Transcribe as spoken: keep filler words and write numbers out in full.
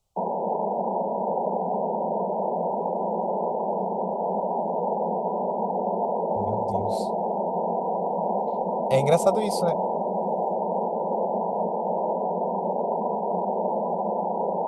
Meu Deus. É engraçado isso, né?